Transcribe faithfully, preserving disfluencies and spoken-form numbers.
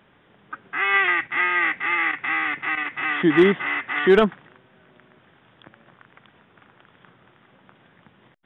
Shoot these. Shoot them.